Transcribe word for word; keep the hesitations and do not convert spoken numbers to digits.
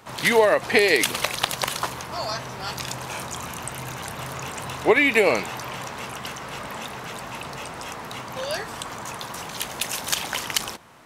You are a pig. Oh, that's not. What are you doing?